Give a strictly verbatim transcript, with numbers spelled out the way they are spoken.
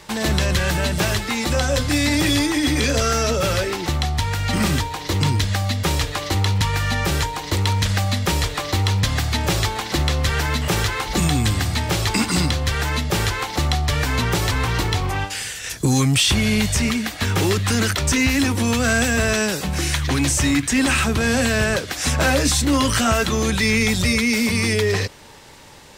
ومشيتي وطرقتي البواب ونسيتي الحباب، اشنو قاعد قولي لي؟